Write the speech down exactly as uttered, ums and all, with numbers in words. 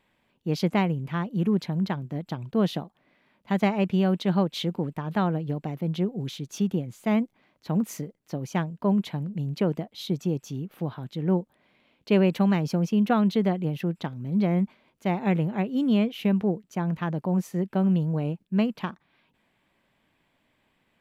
也是带领他一路成长的掌舵手。他在 I P O 之后持股达到了有 百分之五十七点三， 从此走向功成名就的世界级富豪之路。这位充满雄心壮志的脸书掌门人在二零二一年宣布将他的公司更名为 Meta。